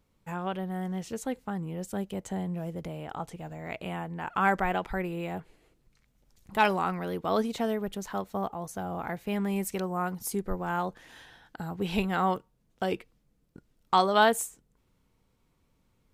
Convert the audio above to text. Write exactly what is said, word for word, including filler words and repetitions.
out, and then it's just like fun. You just like get to enjoy the day all together. And our bridal party got along really well with each other, which was helpful. Also, our families get along super well. Uh, we hang out, like all of us